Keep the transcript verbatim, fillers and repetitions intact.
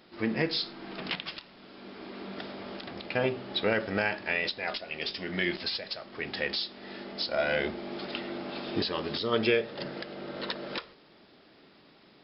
printheads. Okay, so we open that and it's now telling us to remove the setup printheads. So these are the design jet.